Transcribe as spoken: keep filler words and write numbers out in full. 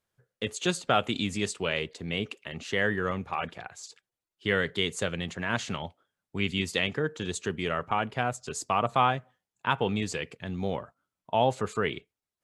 It's just about the easiest way to make and share your own podcast. Here at Gate seven International, we've used Anchor to distribute our podcast to Spotify, Apple Music, and more, all for free.